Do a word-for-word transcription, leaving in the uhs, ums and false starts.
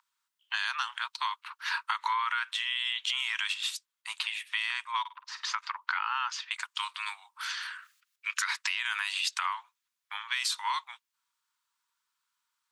É, não, já topo. Agora de dinheiro, a gente tem que ver logo se precisa trocar, se fica tudo no, em carteira, né, digital. Vamos ver isso logo?